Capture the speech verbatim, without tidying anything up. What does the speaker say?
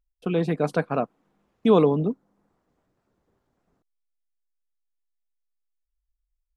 আসলে সেই কাজটা খারাপ। কি বলো বন্ধু?